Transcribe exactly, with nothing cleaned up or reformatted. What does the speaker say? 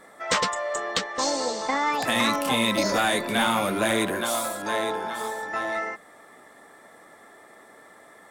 Paint candy like now and later.